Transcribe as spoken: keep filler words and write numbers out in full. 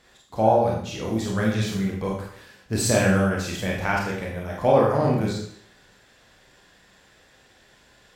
call, and she always arranges for me to book the senator, and she's fantastic. And then I call her at home because